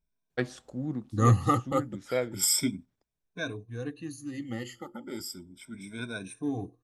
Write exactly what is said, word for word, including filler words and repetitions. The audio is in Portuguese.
escuro, que Não. absurdo, sabe? Sim. Cara, o pior é que isso daí mexe com a cabeça, tipo, de verdade. Tipo,